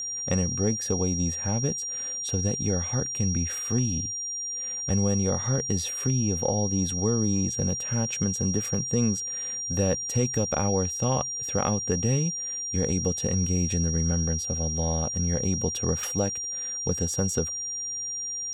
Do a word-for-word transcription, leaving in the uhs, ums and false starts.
and it breaks away these habits so that your heart can be free. And when your heart is free of all these worries and attachments and different things that take up our thought throughout the day, you're able to engage in the remembrance of Allah, and you're able to reflect with a sense of